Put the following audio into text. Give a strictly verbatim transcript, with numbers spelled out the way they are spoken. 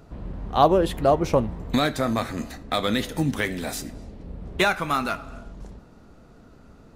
Aber ich glaube schon. Weitermachen, aber nicht umbringen lassen. Ja, Commander.